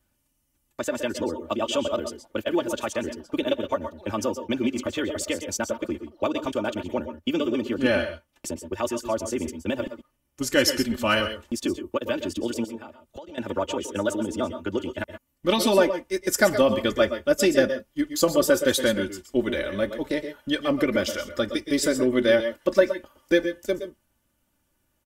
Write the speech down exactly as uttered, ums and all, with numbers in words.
If I set my standards lower, I'll be outshone by others. But if everyone has such high standards, who can end up with a partner? In Hanzhou, men who meet these criteria are scarce and snapped up quickly. Why would they come to a matchmaking corner? Even though the women here are yeah. with houses, cars, and savings, the men have... This guy's spitting fire. These two. What advantages do older singles have? Quality men have a broad choice, and unless a woman is young, good-looking, and... But also, like, it, it's kind of dumb because, like, let's say that you, someone sets their standards over there. I'm like, okay, yeah, I'm gonna match them. Like, they, they set it over there. But, like, they're... they're